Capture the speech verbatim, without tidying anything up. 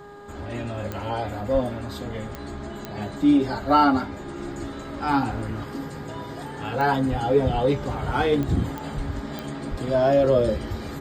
Ayan o, nakaroon na nasukin. Di harana. Ah, ano. Haranya, awing awing pakain. Di aero eh.